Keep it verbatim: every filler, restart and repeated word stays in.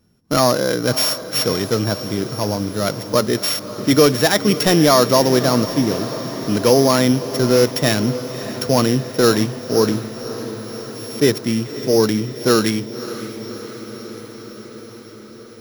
Well, uh, that's silly. It doesn't have to be how long the drive is. But it's, you go exactly ten yards all the way down the field, from the goal line to the ten, twenty, thirty, forty, fifty, forty, thirty,